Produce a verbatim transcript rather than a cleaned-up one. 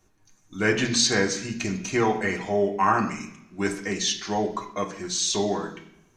Legend says he can kill a whole army with a stroke of his sword.